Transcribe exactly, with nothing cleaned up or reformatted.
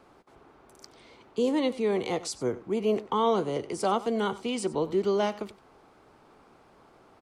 Even if you're an expert, reading all of it is often not feasible due to lack of